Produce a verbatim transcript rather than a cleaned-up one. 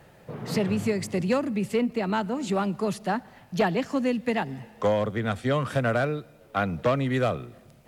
Servicio Exterior, Vicente Amado, Joan Costa y Alejo del Peral. Coordinación General, Antoni Vidal.